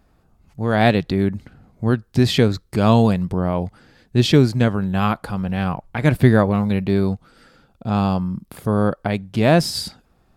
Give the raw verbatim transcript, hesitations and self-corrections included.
We're at it, dude. We're this show's going, bro. This show's never not coming out. I got to figure out what I'm going to do um, for, I guess,